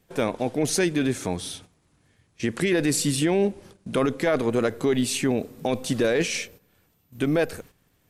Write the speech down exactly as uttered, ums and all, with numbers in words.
En Conseil de défense, j'ai pris la décision, dans le cadre de la coalition anti-Daesh, de mettre